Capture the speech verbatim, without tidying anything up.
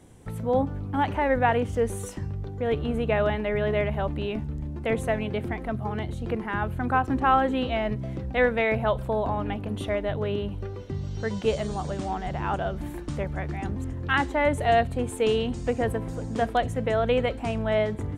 I like how everybody's just really easygoing. They're really there to help you. There's so many different components you can have from cosmetology, and they were very helpful on making sure that we were getting what we wanted out of their programs. I chose O F T C because of the flexibility that came with